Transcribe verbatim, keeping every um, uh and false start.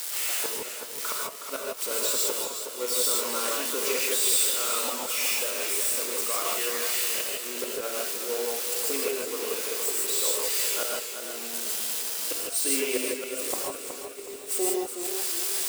with some uh, eco-chips uh, mulch that, we, that we've got here, and uh, we'll clean it a little bit. So uh, um, let's see, full, full